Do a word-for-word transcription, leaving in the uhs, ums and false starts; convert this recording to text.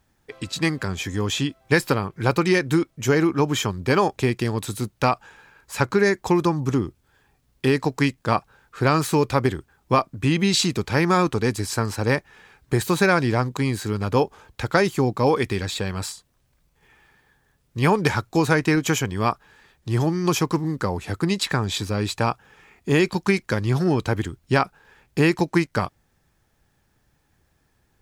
いちねんかん修行し、レストランラトリエ・ドゥ・ジョエル・ロブションでの経験を綴ったサクレ・コルドン・ブルー、英国一家フランスを食べるは ビービーシー とタイムアウトで絶賛され、ベストセラーにランクインするなど高い評価を得ていらっしゃいます。日本で発行されている著書には、日本の食文化をひゃくにちかん取材した英国一家日本を食べるや英国一家